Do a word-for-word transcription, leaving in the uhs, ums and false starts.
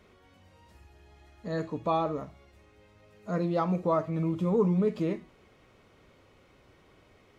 Ecco, parla. Arriviamo qua nell'ultimo volume che